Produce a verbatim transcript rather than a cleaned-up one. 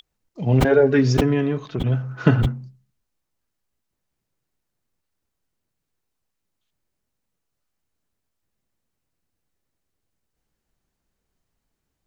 Onu herhalde izlemeyen yoktur ya.